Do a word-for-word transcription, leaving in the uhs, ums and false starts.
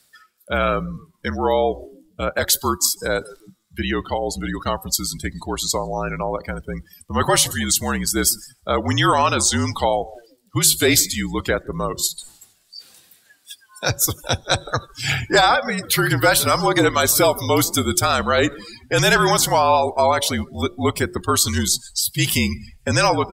Um, and we're all uh, experts at video calls and video conferences and taking courses online and all that kind of thing. But my question for you this morning is this. Uh, when you're on a Zoom call, whose face do you look at the most? Yeah, I mean, true confession, I'm looking at myself most of the time, right? And then every once in a while, I'll, I'll actually look at the person who's speaking, and then I'll look